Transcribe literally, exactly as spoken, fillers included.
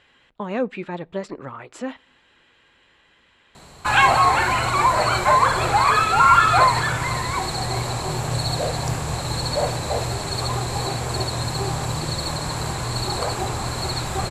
I hope you've had a pleasant ride, sir.